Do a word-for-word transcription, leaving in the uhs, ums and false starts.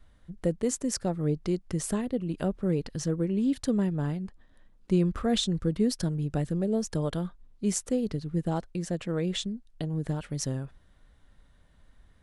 that this discovery did decidedly operate as a relief to my mind, the impression produced on me by the miller's daughter is stated without exaggeration and without reserve.